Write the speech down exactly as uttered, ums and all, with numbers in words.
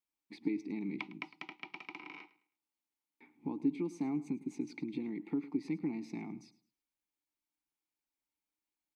text-based animations. While digital sound synthesis can generate perfectly synchronized sounds,